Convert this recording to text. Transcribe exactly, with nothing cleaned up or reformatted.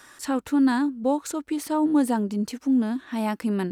सावथुना बक्स अफिसाव मोजां दिन्थिफुंनो हायाखैमोन।